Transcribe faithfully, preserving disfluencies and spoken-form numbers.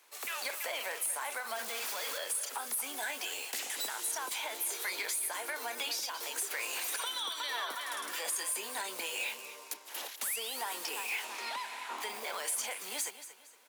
Your favorite Cyber Monday playlist on Z ninety. Non-stop hits for your Cyber Monday shopping spree. Come on now. This is Z ninety. Z ninety. The newest hit music.